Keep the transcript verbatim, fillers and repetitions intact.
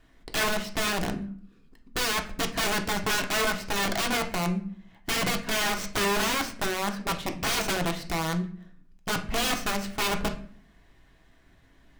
understand them. But because it does not understand anything, and because the last things which it does understand, it passes for the